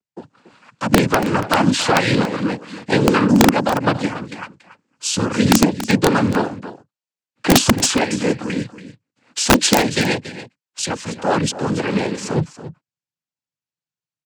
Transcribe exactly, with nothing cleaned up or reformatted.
Aveva la pancia enorme e una lunga barba bianca. Sorrise e domandò: che succede qui? Succede? Si affrettò a rispondere l'elfo.